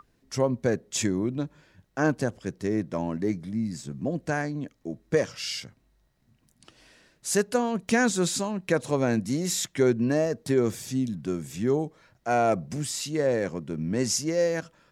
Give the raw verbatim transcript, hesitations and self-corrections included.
Trumpet Tune, interprété dans l'église Montagne au Perche. C'est en quinze cent quatre-vingt-dix que naît Théophile de Viau à Boussières de Mézières,